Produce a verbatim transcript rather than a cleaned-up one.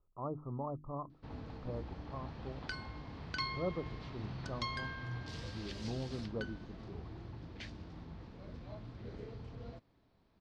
I, for my part, prepared his passport. Herbert had seen his charter, and he was more than ready to join.